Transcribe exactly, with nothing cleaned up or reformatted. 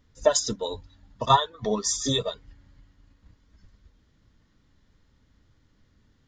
Festival Bruinbootsieren.